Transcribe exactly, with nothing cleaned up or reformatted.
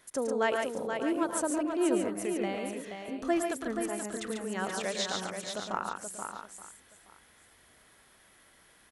It's delightful. delightful. We want something new, answered they, and placed the princess between the outstretched arms of the fox.